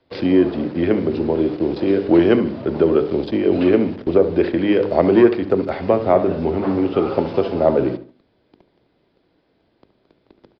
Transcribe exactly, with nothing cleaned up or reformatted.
سيادي يهم الجمهورية التونسية ويهم الدولة التونسية ويهم وزارة الداخلية. عمليات اللي تم إحباطها عدد مهم يوصل ل خمسطاش من عملية.